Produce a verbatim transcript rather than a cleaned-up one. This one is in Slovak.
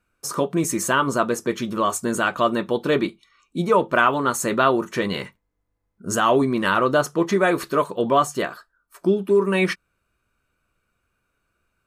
schopný si sám zabezpečiť vlastné základné potreby. Ide o právo na seba určenie. Záujmy národa spočívajú v troch oblastiach. V kultúrnej,